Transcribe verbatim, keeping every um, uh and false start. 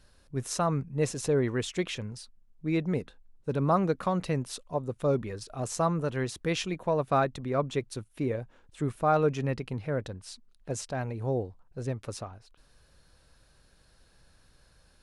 With some necessary restrictions, we admit that among the contents of the phobias are some that are especially qualified to be objects of fear through phylogenetic inheritance, as Stanley Hall has emphasized.